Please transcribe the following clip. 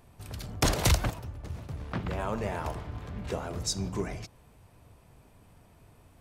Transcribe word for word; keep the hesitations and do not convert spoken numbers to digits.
Now, now, die with some grace.